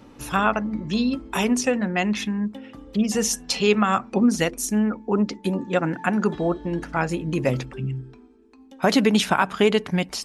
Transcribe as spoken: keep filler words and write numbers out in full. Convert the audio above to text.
erfahren, wie einzelne Menschen dieses Thema umsetzen und in ihren Angeboten quasi in die Welt bringen. Heute bin ich verabredet mit